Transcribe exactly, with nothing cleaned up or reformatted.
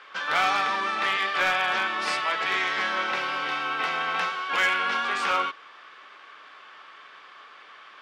Come with me, dance, my dear. Winter so